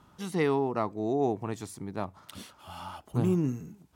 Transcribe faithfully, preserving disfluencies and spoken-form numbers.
주세요라고 보내주셨습니다. 아, 본인 네.